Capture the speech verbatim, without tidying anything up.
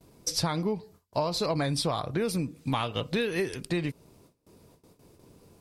tango også om ansvaret. Det er jo sådan meget godt. Det, det er de